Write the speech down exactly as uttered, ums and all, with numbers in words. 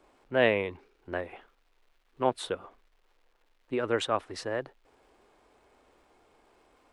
Nay, nay, not so, the other softly said.